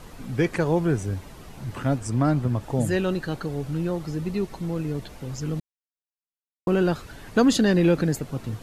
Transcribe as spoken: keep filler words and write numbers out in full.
די קרוב לזה, מבחינת זמן ומקום. זה לא נקרא קרוב. ניו יורק זה בדיוק כמו להיות פה. זה לא... כל הלך... לא משנה, אני לא אכנס לפרטים.